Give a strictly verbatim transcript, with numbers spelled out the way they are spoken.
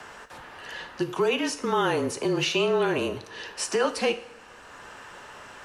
The greatest minds in machine learning still take